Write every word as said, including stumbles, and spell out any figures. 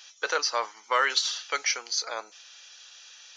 Petals have various functions and